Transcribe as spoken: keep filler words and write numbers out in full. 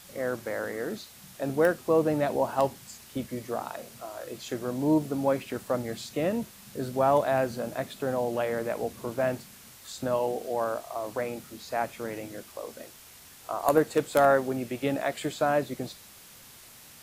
air barriers, and wear clothing that will help keep you dry. Uh, it should remove the moisture from your skin, as well as an external layer that will prevent snow or uh, rain from saturating your clothing. Uh, other tips are, when you begin exercise, you can